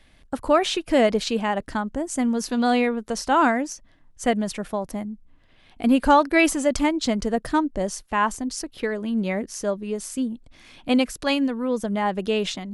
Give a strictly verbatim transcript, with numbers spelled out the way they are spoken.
"Of course she could if she had a compass and was familiar with the stars," said Mister Fulton, and he called Grace's attention to the compass fastened securely near Sylvia's seat, and explained the rules of navigation